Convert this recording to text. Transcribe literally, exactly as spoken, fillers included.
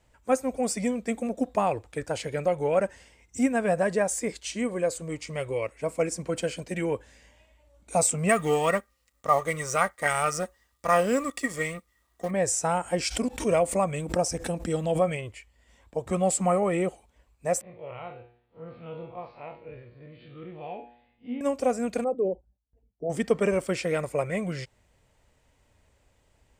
Mas se não conseguir, não tem como culpá-lo, porque ele está chegando agora e, na verdade, é assertivo ele assumir o time agora. Já falei isso no podcast anterior. Assumir agora para organizar a casa, para ano que vem começar a estruturar o Flamengo para ser campeão novamente. Porque o nosso maior erro nessa temporada foi no final do ano passado, demitir o Dorival e não trazendo o treinador. O Vitor Pereira foi chegar no Flamengo